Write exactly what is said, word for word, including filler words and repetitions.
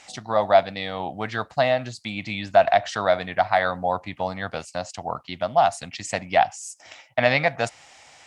to grow revenue, would your plan just be to use that extra revenue to hire more people in your business to work even less? And she said, yes. And I think at this